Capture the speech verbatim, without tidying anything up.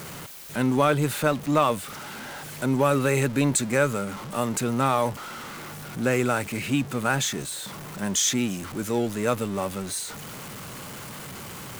And while he felt love, and while they had been together until now, lay like a heap of ashes, and she with all the other lovers.